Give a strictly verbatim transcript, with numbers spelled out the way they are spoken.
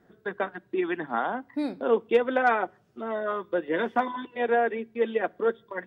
ಬೇಕಾಗತ್ತೆ ವಿನಃ ಕೇವಲ ಜನಸಾಮಾನ್ಯರ ರೀತಿಯಲ್ಲಿ ಅಪ್ರೋಚ್ ಮಾಡಿ